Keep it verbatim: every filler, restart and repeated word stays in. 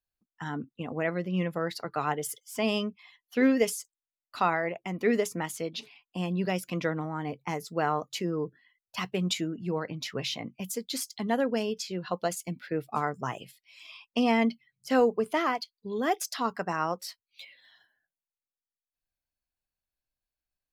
um, you know, whatever the universe or God is saying through this card and through this message. And you guys can journal on it as well to tap into your intuition. It's a, just another way to help us improve our life. And so with that, let's talk about